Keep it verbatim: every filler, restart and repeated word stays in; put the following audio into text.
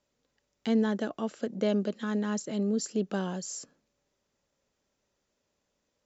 another offered them bananas and muesli bars